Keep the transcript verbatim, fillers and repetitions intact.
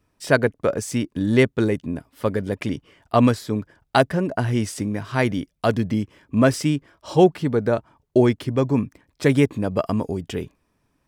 ꯁꯥꯒꯠꯄ ꯑꯁꯤ ꯂꯦꯞꯄ ꯂꯩꯇꯅ ꯐꯒꯠꯂꯛꯂꯤ ꯑꯃꯁꯨꯡ ꯑꯈꯪ ꯑꯍꯩꯁꯤꯡꯅ ꯍꯥꯏꯔꯤ ꯑꯗꯨꯗꯤ ꯃꯁꯤ ꯍꯧꯈꯤꯕꯗ ꯑꯣꯏꯈꯤꯕꯒꯨꯝ ꯆꯌꯦꯠꯅꯕ ꯑꯃ ꯑꯣꯏꯗ꯭ꯔꯦ꯫